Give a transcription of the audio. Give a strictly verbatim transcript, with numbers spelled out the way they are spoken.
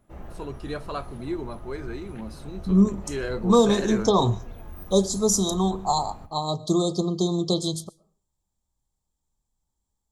Falou que queria falar comigo uma coisa aí, um assunto hum, que é mano, sério. Então, é tipo assim, eu não, a, a true é que eu não tenho muita gente pra